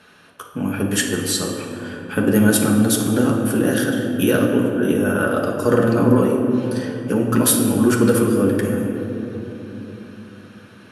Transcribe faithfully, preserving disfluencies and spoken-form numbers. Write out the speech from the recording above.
ما بحبش كده الصراحة. بحب دايما اسمع من الناس كلها، وفي الاخر يا أقول يا اقرر ان انا اقول رأيي، يا ممكن اصلا ما اقولوش، وده في الغالب يعني.